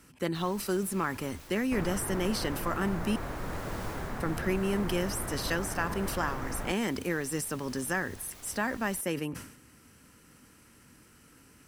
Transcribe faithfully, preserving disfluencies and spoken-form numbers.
Then Whole Foods Market. They're your destination for unbeatable. From premium gifts to show-stopping flowers and irresistible desserts, start by saving